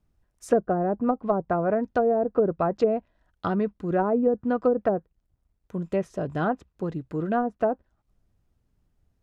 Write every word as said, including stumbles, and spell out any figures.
सकारात्मक वातावरण तयार करपाचे आमी पुराय यत्न करतात, पूण ते सदांच परिपूर्ण आसतात?